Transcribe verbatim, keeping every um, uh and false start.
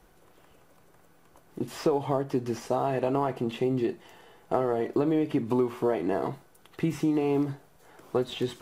It's so hard to decide. I know I can change it. Alright, let me make it blue for right now. P C name, let's just